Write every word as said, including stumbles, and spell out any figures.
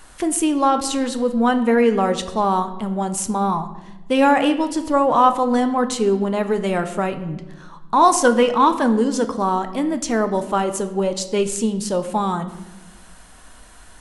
often see lobsters with one very large claw and one small. They are able to throw off a limb or two whenever they are frightened. Also, they often lose a claw in the terrible fights of which they seem so fond.